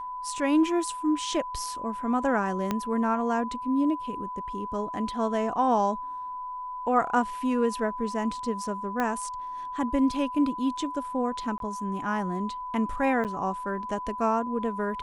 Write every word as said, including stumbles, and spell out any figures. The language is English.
Strangers from ships or from other islands were not allowed to communicate with the people until they all, or a few as representatives of the rest, had been taken to each of the four temples in the island, and prayers offered that the god would avert